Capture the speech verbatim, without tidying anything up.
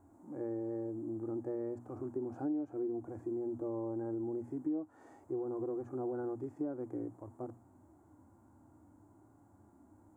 Eh, durante estos últimos años ha habido un crecimiento en el municipio y bueno, creo que es una buena noticia de que por parte